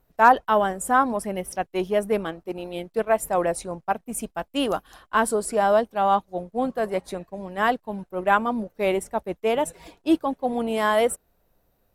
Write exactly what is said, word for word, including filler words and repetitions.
Tal, avanzamos en estrategias de mantenimiento y restauración participativa asociado al trabajo con juntas de acción comunal, con programa Mujeres Cafeteras y con comunidades